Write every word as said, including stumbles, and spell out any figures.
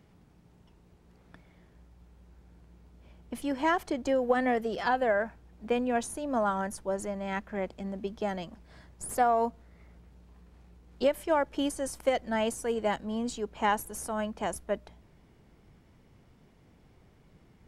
If you have to do one or the other, then your seam allowance was inaccurate in the beginning. So if your pieces fit nicely, that means you pass the sewing test. But